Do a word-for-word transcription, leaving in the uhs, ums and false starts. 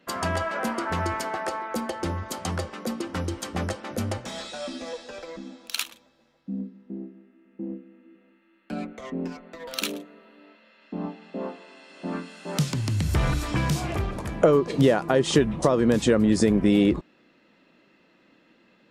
Oh, yeah, I should probably mention I'm using the